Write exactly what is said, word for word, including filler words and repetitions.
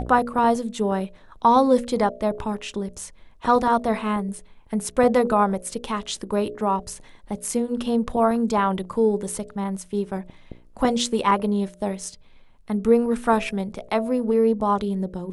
by cries of joy, all lifted up their parched lips, held out their hands, and spread their garments to catch the great drops that soon came pouring down to cool the sick man's fever, quench the agony of thirst, and bring refreshment to every weary body in the boat.